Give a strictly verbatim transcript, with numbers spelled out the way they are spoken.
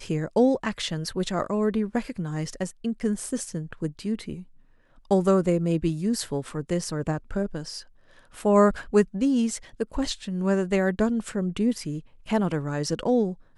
here all actions which are already recognized as inconsistent with duty, although they may be useful for this or that purpose. For with these the question whether they are done from duty cannot arise at all,